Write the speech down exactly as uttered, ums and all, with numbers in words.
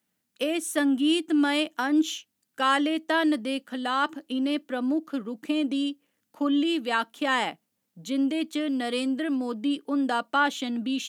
एह् संगीतमय अंश काले धन दे खलाफ इ'नें प्रमुख रुखें दी खु'ल्ली व्याख्या ऐ जिं'दे च नरेंद्र मोदी हुंदा भाशन बी